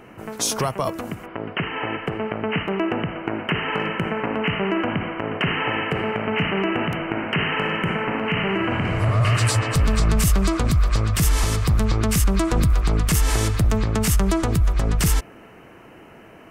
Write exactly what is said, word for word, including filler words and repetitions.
Strap up.